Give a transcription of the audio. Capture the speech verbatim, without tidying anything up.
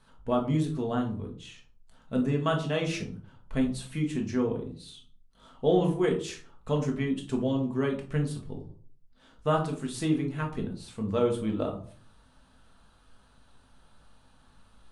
by musical language, and the imagination paints future joys, all of which contribute to one great principle, that of receiving happiness from those we love.